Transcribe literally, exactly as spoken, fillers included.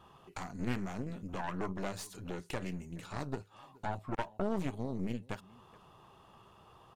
à Neman, dans l'oblast de Kaliningrad, emploie environ mille personnes.